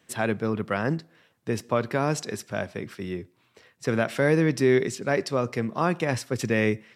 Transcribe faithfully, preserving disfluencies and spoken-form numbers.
how to build a brand, this podcast is perfect for you. So without further ado, it's like to welcome our guest for today,